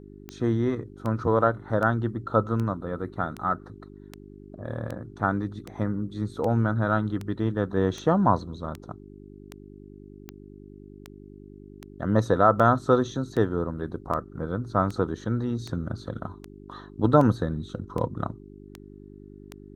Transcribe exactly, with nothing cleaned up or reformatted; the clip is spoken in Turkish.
şeyi sonuç olarak herhangi bir kadınla da ya da kendi artık e, kendi hem cinsi olmayan herhangi biriyle de yaşayamaz mı zaten? Yani mesela ben sarışın seviyorum dedi partnerin. Sen sarışın değilsin mesela. Bu da mı senin için problem?